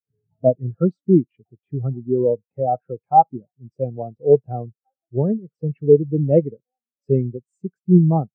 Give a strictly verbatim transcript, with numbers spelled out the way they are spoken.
But in her speech at the two hundred year old Teatro Tapia in San Juan's Old Town, Warren accentuated the negative, saying that sixteen months